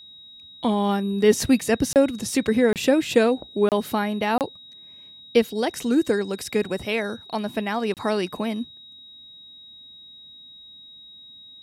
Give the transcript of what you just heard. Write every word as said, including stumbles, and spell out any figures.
On this week's episode of the Superhero Show Show, we'll find out if Lex Luthor looks good with hair on the finale of Harley Quinn,